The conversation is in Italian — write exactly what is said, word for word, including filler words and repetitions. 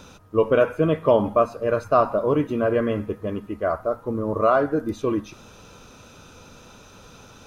L'operazione Compass era stata originariamente pianificata come un raid di soli cinque